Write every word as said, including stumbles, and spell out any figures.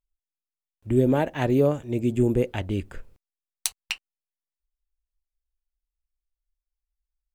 Dwe mar ariyo nigi jumbe adek.